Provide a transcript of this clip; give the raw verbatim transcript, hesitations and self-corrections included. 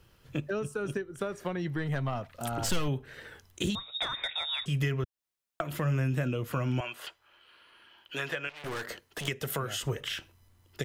It was so stupid. So that's funny you bring him up. Uh, so he he did was out for Nintendo for a month, Nintendo Network, to get the first yeah. Switch.